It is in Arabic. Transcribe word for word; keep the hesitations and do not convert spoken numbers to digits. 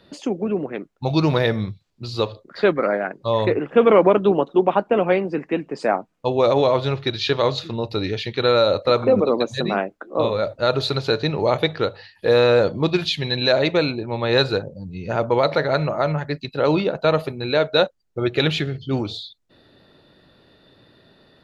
بس وجوده مهم. موجوده مهم بالظبط. خبرة يعني، خ- اه. الخبرة برضو مطلوبة حتى لو هينزل تلت ساعة. هو هو عاوزينه في كده، الشيف عاوز في النقطه دي، عشان كده طلب من خبرة مدرب بس النادي. معاك، اه. اه قعدوا سنه سنتين. وعلى فكره آه، مودريتش من اللعيبه المميزه، يعني هبعت لك عنه عنه حاجات كتير قوي، هتعرف ان اللاعب ده ما بيتكلمش في فلوس.